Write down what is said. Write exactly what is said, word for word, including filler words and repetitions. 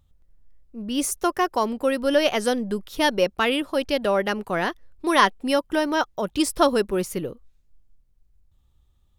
বিছ টকা কম কৰিবলৈ এজন দুখীয়া বেপাৰীৰ সৈতে দৰ দাম কৰা মোৰ আত্মীয়কলৈ মই অতিষ্ঠ হৈ পৰিছিলোঁ।